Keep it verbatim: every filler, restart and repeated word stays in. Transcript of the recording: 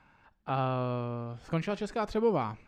Uh, skončila Česká Třebová.